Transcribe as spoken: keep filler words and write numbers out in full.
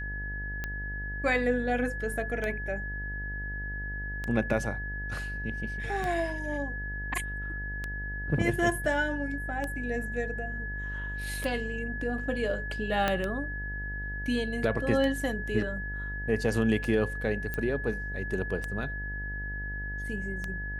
¿Cuál es la respuesta correcta? Una taza. Esa estaba muy fácil, es verdad. Caliente o frío, claro. Tiene Claro, porque todo el si sentido. echas un líquido caliente frío, pues ahí te lo puedes tomar. Sí, sí, sí.